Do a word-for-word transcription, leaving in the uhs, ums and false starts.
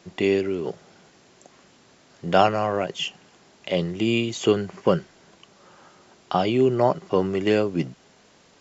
Monteiro, Danaraj and Lee Shu Fen are you not familiar with